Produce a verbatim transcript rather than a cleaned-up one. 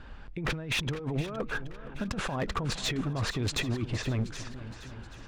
inclination to overwork, and to fight constitute the muscular's two weakest links.